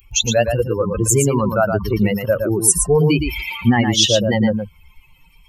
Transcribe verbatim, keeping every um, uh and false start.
vetar duva brzinom od dva do tri metra u sekundi, najviša dnevna